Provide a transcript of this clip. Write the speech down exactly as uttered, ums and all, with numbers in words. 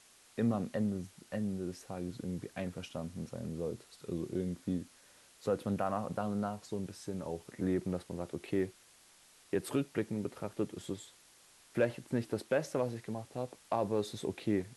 immer am Ende, Ende des Tages irgendwie einverstanden sein solltest. Also irgendwie sollte man danach, danach so ein bisschen auch leben, dass man sagt, okay, jetzt rückblickend betrachtet ist es vielleicht jetzt nicht das Beste, was ich gemacht habe, aber es ist okay.